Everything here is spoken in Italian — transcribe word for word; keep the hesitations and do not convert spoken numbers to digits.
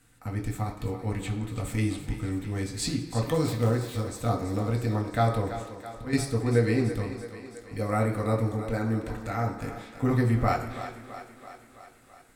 avete fatto o ricevuto da Facebook nell'ultimo mese? Sì, qualcosa sicuramente sarà stato, non avrete mancato questo, quell'evento, vi avrà ricordato un compleanno importante, quello che vi pare.